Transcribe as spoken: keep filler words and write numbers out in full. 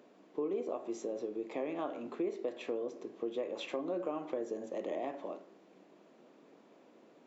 Police officers will be carrying out increased patrols to project a stronger ground presence at the airport.